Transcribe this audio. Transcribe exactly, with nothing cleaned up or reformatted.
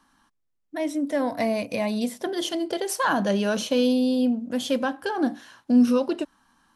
Mas então, é, é aí você tá me deixando interessada. E eu achei, achei bacana. Um jogo de